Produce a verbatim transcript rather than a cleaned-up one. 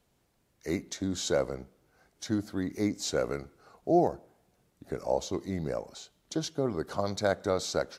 eight two seven, two three eight seven, or you can also email us. Just go to the Contact Us section.